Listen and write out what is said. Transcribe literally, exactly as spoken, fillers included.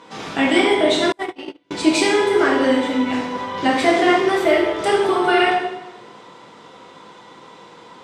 अडलेल्या प्रश्नांसाठी शिक्षकांचे मार्गदर्शन घ्या. लक्षात राहत नसेल तर खूप वेळ